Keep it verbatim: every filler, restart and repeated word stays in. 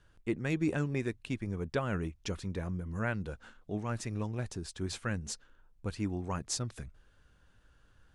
It may be only the keeping of a diary, jotting down memoranda, or writing long letters to his friends, but he will write something.